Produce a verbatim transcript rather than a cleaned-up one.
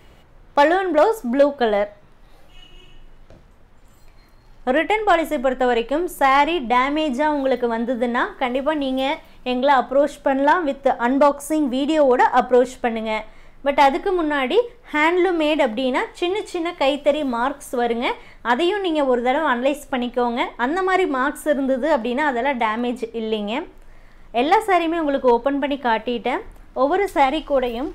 pallu and blouse blue color. Return policy பொறுத்த வரைக்கும் saree damage உங்களுக்கு வந்ததுன்னா கண்டிப்பா நீங்க எங்களை approach பண்ணலாம் with unboxing video ஓட approach பண்ணுங்க. பட் அதுக்கு முன்னாடி handloom made அப்படினா சின்ன சின்ன கைத்தறி மார்க்ஸ் வருங்க. அதையும் நீங்க ஒரு தடவை அனலைஸ் பண்ணிக்கோங்க. அந்த மாதிரி மார்க்ஸ் இருந்தது அப்படினா அதெல்லாம் டேமேஜ் இல்லைங்க. எல்லா சாரியுமே உங்களுக்கு ஓபன் பண்ணி காட்டிட்டேன். ஒவ்வொரு சாரி கூடயும்